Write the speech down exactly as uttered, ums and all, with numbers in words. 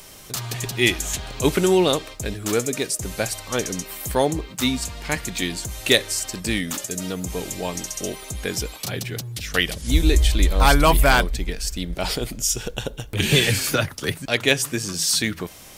is open them all up, and whoever gets the best item from these packages gets to do the number one Orc Desert Hydra trade up. You literally asked I love me that. how to get Steam balance. Exactly. I guess this is super